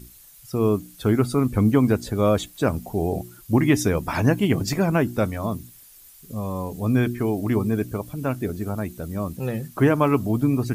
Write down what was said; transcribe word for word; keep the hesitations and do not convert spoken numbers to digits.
그래서 저희로서는 변경 자체가 쉽지 않고 모르겠어요. 만약에 여지가 하나 있다면 어, 원내대표 우리 원내대표가 판단할 때 여지가 하나 있다면 네. 그야말로 모든 것을